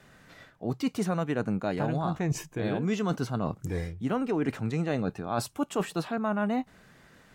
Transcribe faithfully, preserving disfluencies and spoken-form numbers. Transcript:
오티티 산업이라든가 영화, 콘텐츠들, 네, 어뮤즈먼트 산업 네. 이런 게 오히려 경쟁자인 것 같아요. 아 스포츠 없이도 살만하네.